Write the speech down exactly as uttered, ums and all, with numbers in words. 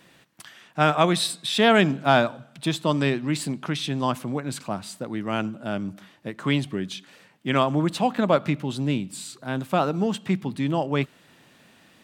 Uh, I was sharing uh, just on the recent Christian Life and Witness class that we ran um, at Queensbridge, you know, and we were talking about people's needs and the fact that most people do not wake